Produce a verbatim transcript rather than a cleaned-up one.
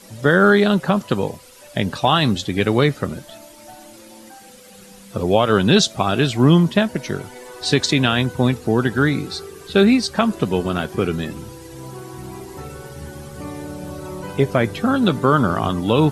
very uncomfortable and climbs to get away from it. The water in this pot is room temperature, sixty-nine point four degrees, so he's comfortable when I put him in. If I turn the burner on low